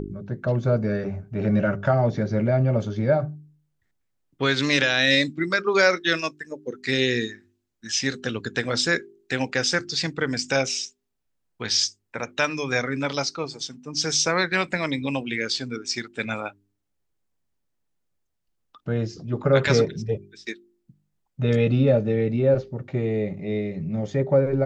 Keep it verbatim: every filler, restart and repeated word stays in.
¿No te causa de, de generar caos y hacerle daño a la sociedad? Pues mira, en primer lugar, yo no tengo por qué decirte lo que tengo que hacer, tengo que hacer. Tú siempre me estás, pues, tratando de arruinar las cosas. Entonces, a ver, yo no tengo ninguna obligación de decirte nada. Pues yo creo ¿Acaso que crees que te de- puedo decir? deberías, deberías, porque eh, no sé cuál es la